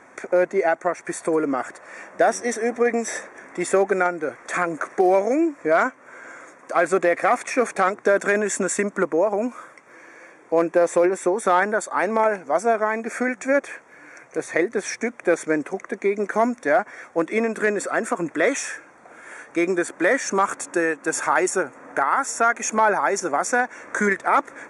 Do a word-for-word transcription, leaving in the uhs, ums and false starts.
die Airbrush-Pistole macht. Das ist übrigens die sogenannte Tankbohrung. Ja? Also der Kraftstofftank da drin ist eine simple Bohrung. Und da soll es so sein, dass einmal Wasser reingefüllt wird. Das hält das Stück, das wenn Druck dagegen kommt. Ja? Und innen drin ist einfach ein Blech. Gegen das Blech macht de, das heiße Gas, sage ich mal, heiße Wasser, kühlt ab.